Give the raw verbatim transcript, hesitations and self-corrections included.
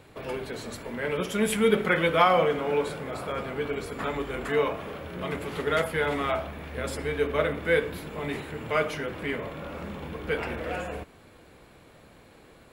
Policija sam spomenuo, zašto nisu ljude pregledavali na ulasku na stadion, vidjeli ste tamo da je bio na onim fotografijama, ja sam vidio barem pet onih bačuja od piva, od pet litara.